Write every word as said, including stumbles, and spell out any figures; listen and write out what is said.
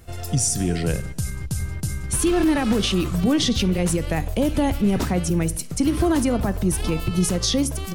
и свежее. Северный рабочий больше, чем газета. Это необходимость. Телефон отдела подписки пятьдесят шесть